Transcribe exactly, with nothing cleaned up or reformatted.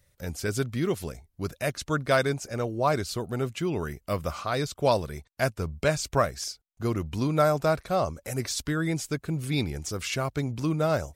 and says it beautifully with expert guidance and a wide assortment of jewelry of the highest quality at the best price. Go to Blue Nile dot com and experience the convenience of shopping Blue Nile,